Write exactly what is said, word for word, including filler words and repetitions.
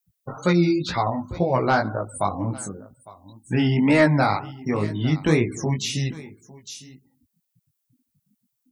非常破烂的房子，里面呢有一对夫妻。